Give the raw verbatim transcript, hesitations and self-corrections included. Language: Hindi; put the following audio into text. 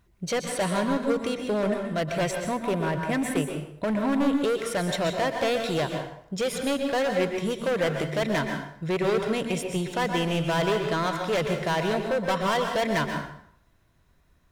जब सहानुभूतिपूर्ण मध्यस्थों के माध्यम से उन्होंने एक समझौता तय किया जिसमें कर वृद्धि को रद्द करना, विरोध में इस्तीफा देने वाले गांव के अधिकारियों को बहाल करना,